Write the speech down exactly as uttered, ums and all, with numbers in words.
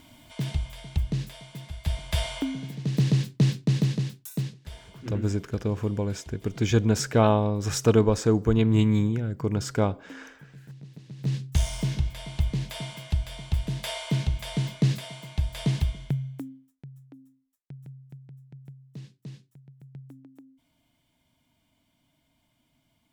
Ta vizitka toho fotbalisty, protože dneska zase ta doba se úplně mění a jako dneska